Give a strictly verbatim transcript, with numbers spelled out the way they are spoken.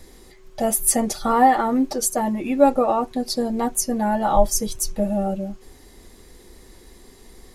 Das Zentralamt ist eine übergeordnete nationale Aufsichtsbehörde.